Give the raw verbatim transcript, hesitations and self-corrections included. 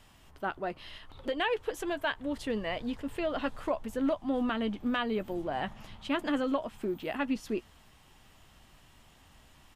that way. But now you've put some of that water in there, you can feel that her crop is a lot more malleable there. She hasn't had a lot of food yet, have you, sweet?